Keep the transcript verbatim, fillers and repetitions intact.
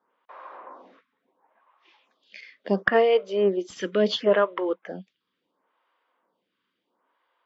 Какая девять собачья работа.